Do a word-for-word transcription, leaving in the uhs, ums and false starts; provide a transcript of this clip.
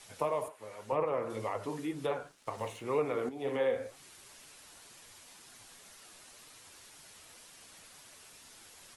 طرف بره اللي بعتوه جديد ده بتاع برشلونه لامين يامال.